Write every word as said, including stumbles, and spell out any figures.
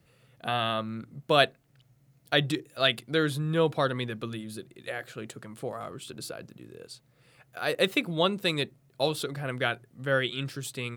Um, but I do like. There's no part of me that believes that it actually took him four hours to decide to do this. I, I think one thing that also kind of got very interesting